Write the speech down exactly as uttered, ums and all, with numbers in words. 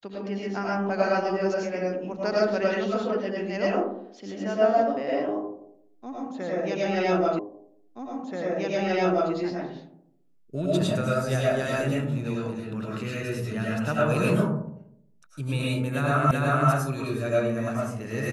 ¿Tú me entiendes? Han pagado deudas que eran importantes para ellos, no solo tener dinero, se les ha dado, pero oh, o sea, ya no hay agua, oh, o sea, ya no hay agua en diez años. Uy, entonces ya, ya, ya he entendido el por qué este, ya está bueno. Y me, me, da, me da más curiosidad y me da más interés